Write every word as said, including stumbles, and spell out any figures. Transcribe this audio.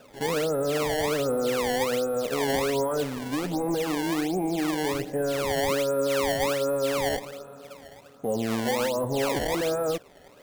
ويعذب من يشاء والله على